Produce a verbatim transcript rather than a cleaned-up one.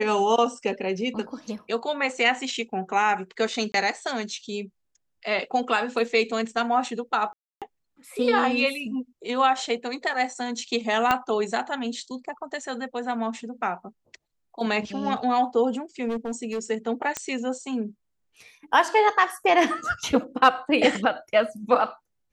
ao Oscar, acredita? Concorreu. Eu comecei a assistir Conclave porque eu achei interessante que é, Conclave foi feito antes da morte do Papa. Sim, e aí ele, sim. eu achei tão interessante que relatou exatamente tudo que aconteceu depois da morte do Papa. Como é que um, um autor de um filme conseguiu ser tão preciso assim? Acho que eu já estava esperando que o Papa ia bater as botas.